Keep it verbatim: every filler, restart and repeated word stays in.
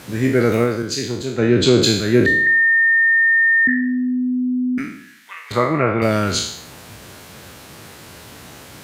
Decibel a través del seis ochenta y ocho ochenta y ocho. Algunas de las